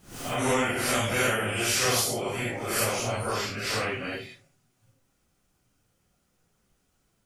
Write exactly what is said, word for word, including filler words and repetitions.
I'm going to become bitter and distrustful of people because my person betrayed me.